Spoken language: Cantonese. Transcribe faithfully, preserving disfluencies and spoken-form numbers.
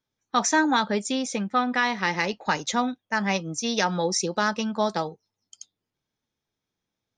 學生話佢知盛芳街係喺葵涌，但係唔知有冇小巴經嗰度